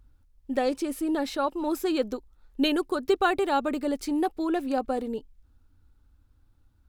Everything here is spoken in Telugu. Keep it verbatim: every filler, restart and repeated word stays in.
దయచేసి నా షాప్ మూసెయ్యొద్దు. నేను కొద్దిపాటి రాబడిగల చిన్న పూల వ్యాపారిని.